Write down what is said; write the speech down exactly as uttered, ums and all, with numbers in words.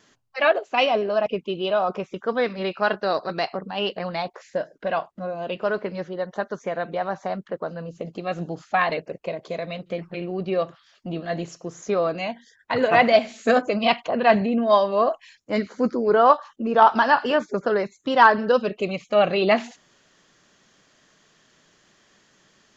Però lo sai allora che ti dirò che siccome mi ricordo, vabbè, ormai è un ex, però eh, ricordo che il mio fidanzato si arrabbiava sempre quando mi sentiva sbuffare perché era chiaramente il preludio di una discussione. Allora adesso, se mi accadrà di nuovo nel futuro, dirò, ma no, io sto solo espirando perché mi sto rilassando